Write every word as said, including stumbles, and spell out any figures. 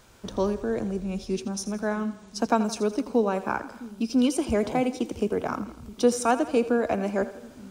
toilet paper and leaving a huge mess on the ground. So I found this really cool life hack. You can use a hair tie to keep the paper down. Just slide the paper and the hair